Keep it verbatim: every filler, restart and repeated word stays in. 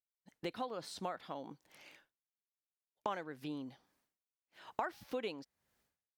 They call it a smart home on a ravine. Our footings